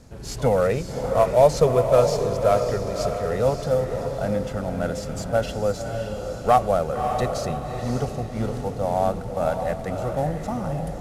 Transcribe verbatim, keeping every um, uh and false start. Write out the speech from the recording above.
story. Uh, also with us is Doctor Lisa Carriotto, an internal medicine specialist. Rottweiler, Dixie, beautiful, beautiful dog, but things were going fine.